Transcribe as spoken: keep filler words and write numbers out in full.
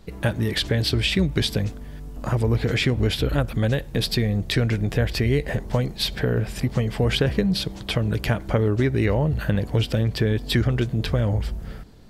at the expense of shield boosting. Have a look at our shield booster. At the minute it's doing two hundred thirty-eight hit points per three point four seconds. We'll turn the cap power relay on and it goes down to two hundred twelve.